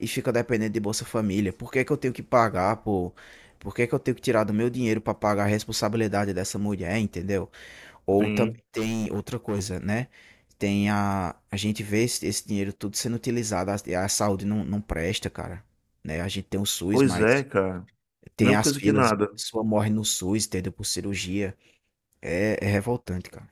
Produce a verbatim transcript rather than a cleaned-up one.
e fica dependendo de Bolsa Família. Por que que eu tenho que pagar, pô? Por que que eu tenho que tirar do meu dinheiro pra pagar a responsabilidade dessa mulher, entendeu? Ou Sim. também tem outra coisa, né? Tem a. A gente vê esse, esse dinheiro tudo sendo utilizado, a, a saúde não, não presta, cara. Né? A gente tem o SUS, Pois é, mas cara. tem Mesma as coisa que filas, a nada. pessoa morre no SUS, entendeu? Por cirurgia. É, é revoltante, cara.